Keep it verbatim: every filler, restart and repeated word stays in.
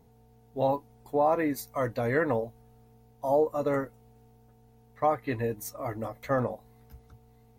While coatis are diurnal, all other procyonids are nocturnal.